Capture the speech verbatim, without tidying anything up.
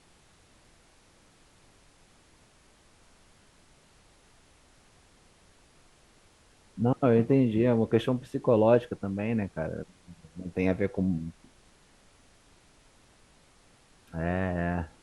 Não, eu entendi. É uma questão psicológica também, né, cara? Não tem a ver com. É. É.